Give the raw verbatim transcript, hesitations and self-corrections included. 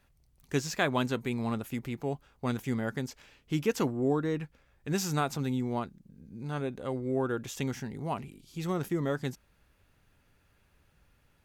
because this guy winds up being one of the few people, one of the few Americans. He gets awarded, and this is not something you want, not an award or distinguishment you want. He, he's one of the few Americans